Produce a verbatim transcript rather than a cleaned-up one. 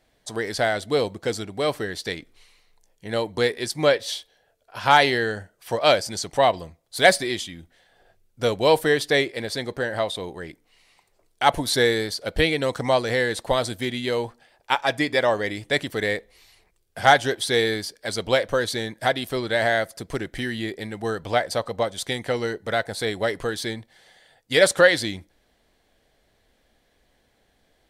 rate is high as well because of the welfare state, you know, but it's much higher for us, and it's a problem. So that's the issue. The welfare state and the single parent household rate. Apu says, opinion on Kamala Harris Kwanzaa video. I, I did that already. Thank you for that. Hydrip says, as a black person, how do you feel that I have to put a period in the word black, talk about your skin color, but I can say white person? Yeah, that's crazy.